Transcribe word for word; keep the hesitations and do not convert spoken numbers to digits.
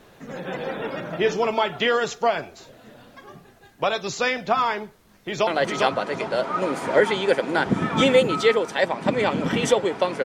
He is one of my dearest friends. But at the same time, he's also 来只想把他给他弄死，而是一个什么呢？因为你接受采访，他们想用黑社会方式。